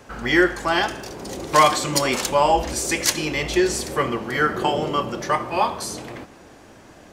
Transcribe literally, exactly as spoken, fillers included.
Rear clamp, approximately twelve to sixteen inches from the rear column of the truck box.